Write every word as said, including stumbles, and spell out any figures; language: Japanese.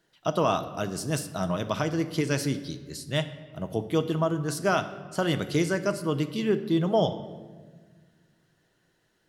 あとは、あれですね、あの、やっぱ排他的経済水域ですね。あの、国境っていうのもあるんですが、さらにやっぱ経済活動できるっていうのも、